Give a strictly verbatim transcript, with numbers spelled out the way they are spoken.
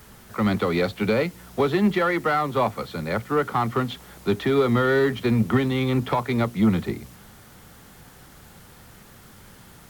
Sacramento yesterday was in Jerry Brown's office, and after a conference, the two emerged and grinning and talking up unity.